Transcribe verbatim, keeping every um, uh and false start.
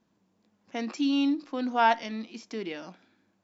Pantene Phoon Huat and Istudio